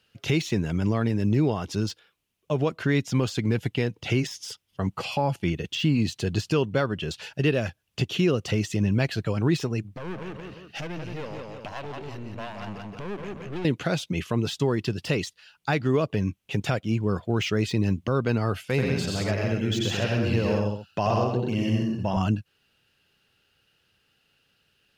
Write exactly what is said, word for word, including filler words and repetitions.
tasting them and learning the nuances of what creates the most significant tastes, from coffee to cheese to distilled beverages. I did a tequila tasting in Mexico, and recently bourbon, Heaven Hill, bottled in bond, bourbon really impressed me from the story to the taste. I grew up in Kentucky, where horse racing and bourbon are famous, and I got introduced to Heaven Hill, bottled in bond.